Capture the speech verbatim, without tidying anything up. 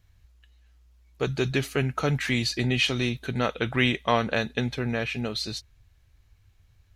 But the different countries initially could not agree on an international system.